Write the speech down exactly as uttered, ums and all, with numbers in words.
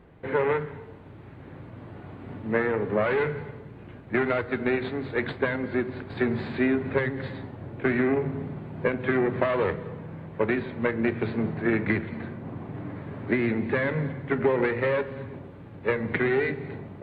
Mayor Lyon, the United Nations extends its sincere thanks to you and to your father for this magnificent uh, gift. We intend to go ahead and create